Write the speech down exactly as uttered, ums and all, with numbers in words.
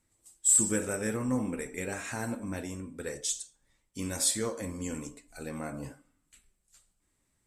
Su verdadero nombre era Hanne Marie Brecht, y nació en Múnich, Alemania.